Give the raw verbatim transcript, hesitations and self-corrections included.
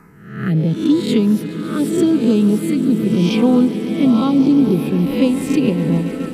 and their teachings are still playing a significant role in binding different faiths together.